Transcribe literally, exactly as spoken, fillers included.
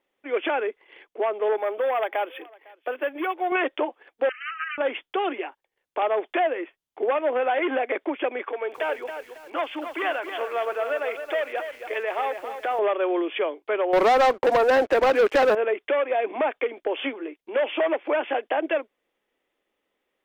Julio Chávez cuando lo mandó a la cárcel. Pretendió con esto borrar la historia para ustedes, cubanos de la isla que escuchan mis comentarios, no supieran sobre la verdadera historia que les ha ocultado la revolución. Pero borrar al comandante Mario Chávez de la historia es más que imposible. No solo fue asaltante